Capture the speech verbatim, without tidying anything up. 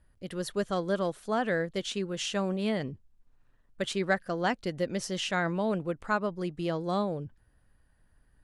It was with a little flutter that she was shown in, but she recollected that Missus Charmone would probably be alone.